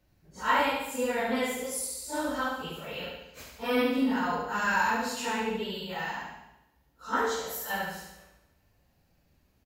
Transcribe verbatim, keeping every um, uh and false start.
Diet serum is, is so healthy for you. And, you know, uh, I was trying to be uh, conscious of